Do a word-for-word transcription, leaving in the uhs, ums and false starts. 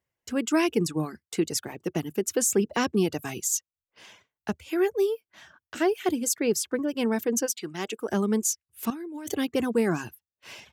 to a dragon's roar to describe the benefits of a sleep apnea device. Apparently, I had a history of sprinkling in references to magical elements far more than I'd been aware of.